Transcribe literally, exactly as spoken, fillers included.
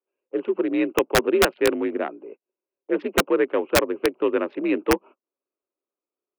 el sufrimiento podría ser muy grande. Así que puede causar defectos de nacimiento